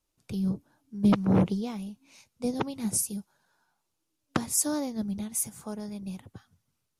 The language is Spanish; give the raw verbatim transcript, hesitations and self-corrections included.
antiguo Memoriae de Dominatio pasó a denominarse Foro de Nerva.